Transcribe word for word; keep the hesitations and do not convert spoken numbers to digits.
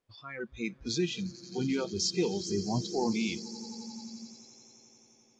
a higher paid position when you have the skills they want or need.